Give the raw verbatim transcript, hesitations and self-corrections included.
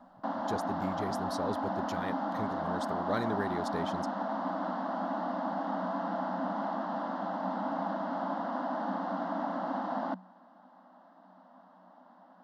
just the D Js themselves, but the giant conglomerates that were running the radio stations.